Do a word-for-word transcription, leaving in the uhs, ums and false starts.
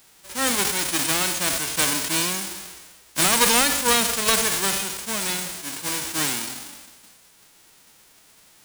Turn with me to John chapter seventeen, and I would like for us to look at verses twenty through twenty-three.